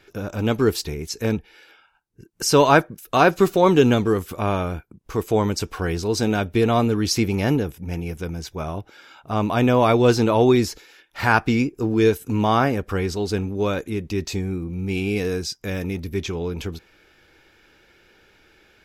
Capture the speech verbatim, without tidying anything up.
a, a number of states. And so I've, I've performed a number of, uh, performance appraisals, and I've been on the receiving end of many of them as well. Um, I know I wasn't always happy with my appraisals and what it did to me as an individual in terms of